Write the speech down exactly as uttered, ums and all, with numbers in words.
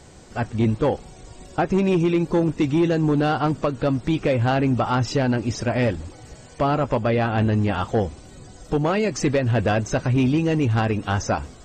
at ginto. At hinihiling kong tigilan mo na ang pagkampi kay Haring Baasya ng Israel, para pabayaan na niya ako. Pumayag si Ben-Hadad sa kahilingan ni Haring Asa.